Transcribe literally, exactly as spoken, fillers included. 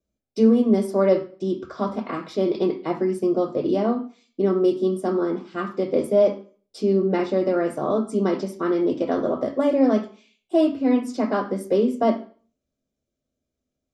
doing this sort of deep call to action in every single video, you know, making someone have to visit to measure the results. You might just want to make it a little bit lighter, like, hey, parents, check out this space. But